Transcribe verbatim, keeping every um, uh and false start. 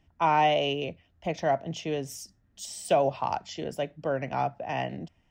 I picked her up and she was so hot. She was like burning up and